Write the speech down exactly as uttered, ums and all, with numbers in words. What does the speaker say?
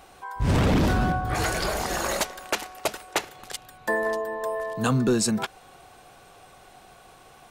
Numbers and